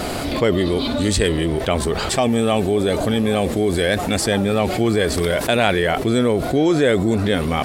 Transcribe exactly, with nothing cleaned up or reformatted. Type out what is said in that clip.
ဖွဲ့ပြီးဖို့ရွေးချယ်ပြီးဖို့တောင်းဆိုတာ၆မြင်းဆောင်၉၀ ခုနှစ်မြင်းဆောင်၉၀ ၂၀မြင်းဆောင်၉၀ဆိုတဲ့အဲ့ဒါတွေကဦးဇင်းတို့၉၀ခုနှစ်မှာ